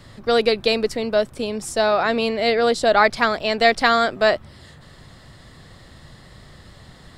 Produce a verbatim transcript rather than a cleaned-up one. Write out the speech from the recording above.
Really good game between both teams. So, I mean, it really showed our talent and their talent, but